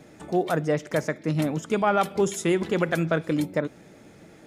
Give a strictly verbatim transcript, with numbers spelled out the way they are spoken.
को एडजस्ट कर सकते हैं। उसके बाद आपको सेव के बटन पर क्लिक कर